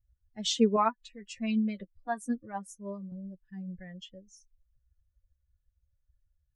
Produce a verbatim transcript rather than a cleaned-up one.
As she walked, her train made a pleasant rustle among the pine branches.